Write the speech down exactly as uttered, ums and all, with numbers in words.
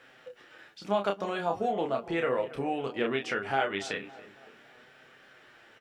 Sitten mä oon kattonut ihan hulluna Peter O'Toole ja Richard Harrisin